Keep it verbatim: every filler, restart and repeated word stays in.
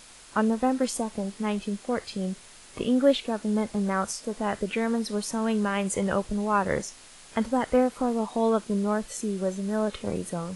On November second, nineteen fourteen, the English government announced that the Germans were sowing mines in open waters, and that therefore the whole of the North Sea was a military zone.